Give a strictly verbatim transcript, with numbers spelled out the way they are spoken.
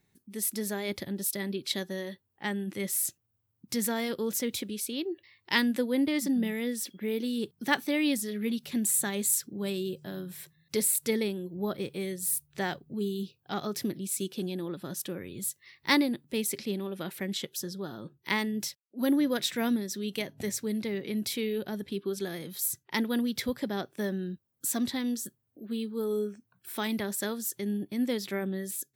this desire to understand each other and this desire also to be seen. And the windows and mirrors really, that theory is a really concise way of distilling what it is that we are ultimately seeking in all of our stories, and in basically in all of our friendships as well. And when we watch dramas, we get this window into other people's lives, and when we talk about them, sometimes we will find ourselves in, in those dramas